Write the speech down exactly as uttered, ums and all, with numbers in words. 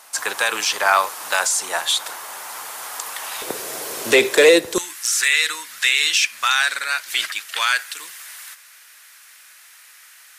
secretário-geral da SEASTA. Decreto zero dez barra vinte e quatro